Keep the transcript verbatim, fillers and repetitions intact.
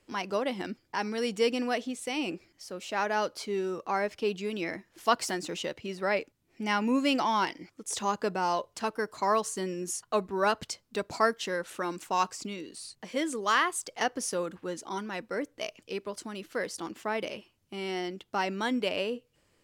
might go to him. I'm really digging what he's saying. So shout out to R F K Junior Fuck censorship. He's right. Now moving on, let's talk about Tucker Carlson's abrupt departure from Fox News. His last episode was on my birthday, April twenty-first, on Friday. And by Monday,